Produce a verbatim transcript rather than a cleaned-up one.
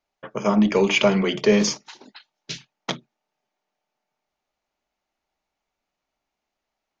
with Andy Goldstein weekdays.